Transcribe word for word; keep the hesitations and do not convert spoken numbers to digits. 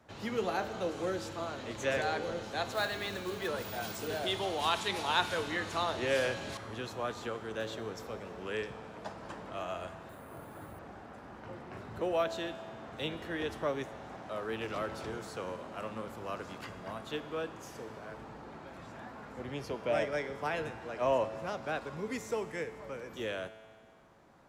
He would laugh at the worst time. Exactly. exactly. That's why they made the movie like that. So yeah. the people watching laugh at weird times. Yeah. We just watched Joker. That shit was fucking lit. Uh, go watch it. In Korea, it's probably uh, rated R too, so I don't know if a lot of you can watch it, but it's so bad. What do you mean so bad? Like, like violent. Like, oh. It's not bad. The movie's so good, but it's... Yeah.